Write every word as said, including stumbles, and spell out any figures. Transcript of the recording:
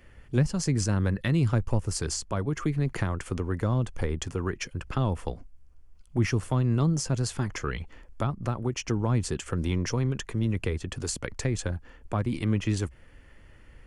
Let us examine any hypothesis by which we can account for the regard paid to the rich and powerful. We shall find none satisfactory but that which derives it from the enjoyment communicated to the spectator by the images of